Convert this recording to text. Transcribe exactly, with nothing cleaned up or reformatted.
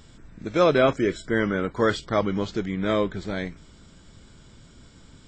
The Philadelphia experiment, of course, probably most of you know, because I